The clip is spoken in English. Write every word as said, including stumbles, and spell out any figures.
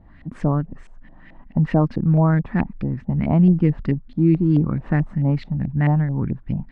and saw this, and felt it more attractive than any gift of beauty or fascination of manner would have been.